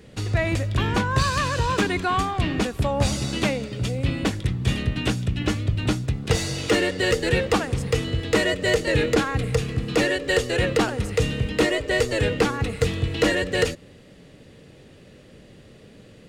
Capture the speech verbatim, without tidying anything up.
Baby, I'd already gone before. Hey, hey. Did it, did it, did it, policy. Did it, did it, did it, body. Did it, did it, did it, policy. Did it, did it, did it, body. Did it, did it.